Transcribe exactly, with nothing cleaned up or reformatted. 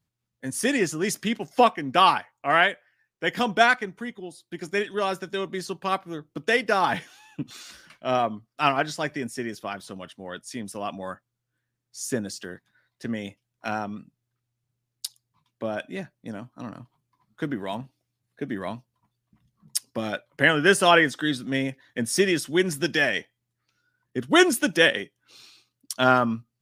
Insidious, at least people fucking die, all right? They come back in prequels because they didn't realize that they would be so popular, but they die. um, I don't know. I just like the Insidious vibe so much more. It seems a lot more sinister to me. Um, but yeah, you know, I don't know. Could be wrong. Could be wrong. But apparently this audience agrees with me. Insidious wins the day. It wins the day. Um,